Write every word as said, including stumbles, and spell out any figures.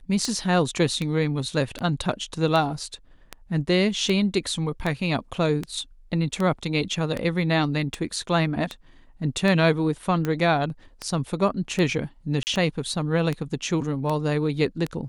Missus Hale's dressing room was left untouched to the last, and there she and Dixon were packing up clothes and interrupting each other every now and then to exclaim at, and turn over with fond regard, some forgotten treasure in the shape of some relic of the children while they were yet little.